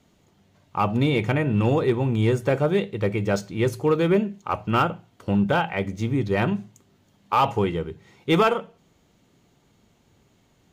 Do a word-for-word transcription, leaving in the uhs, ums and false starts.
আপনি এখানে নো এবং ইয়েস দেখাবে, এটাকে জাস্ট ইয়েস করে দেবেন, আপনার ফোনটা এক জিবি র্যাম আপ হয়ে যাবে। এবার